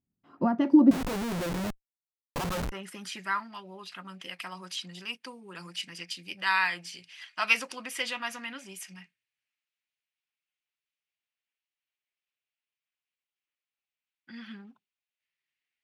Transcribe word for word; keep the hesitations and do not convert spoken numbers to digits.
Ou até clube de corrida, né, pra você incentivar um ao outro a manter aquela rotina de leitura, rotina de atividade. Talvez o clube seja mais ou menos isso, né. Uhum.